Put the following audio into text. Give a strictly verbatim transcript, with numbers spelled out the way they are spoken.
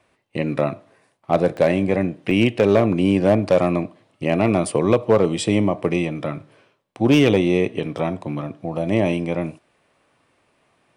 என்றான். அதற்கு ஐங்கரன், ட்ரீட்டெல்லாம் நீ தான் தரணும், என நான் சொல்ல போற விஷயம் அப்படி என்றான். புரியலையே என்றான் குமரன். உடனே ஐங்கரன்,